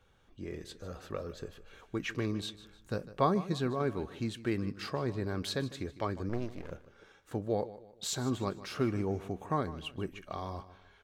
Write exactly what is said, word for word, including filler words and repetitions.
years Earth relative, which means that by his arrival he's been tried in absentia by the media for what sounds like truly awful crimes, which are